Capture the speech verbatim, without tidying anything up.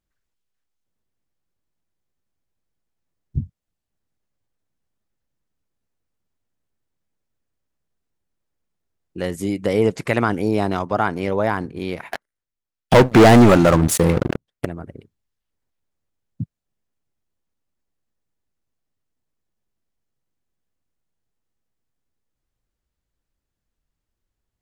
لذيذ ده. ايه ده؟ بتتكلم عن ايه يعني؟ عبارة عن ايه؟ رواية عن ايه؟ حب يعني ولا رومانسية ولا بتتكلم عن ايه؟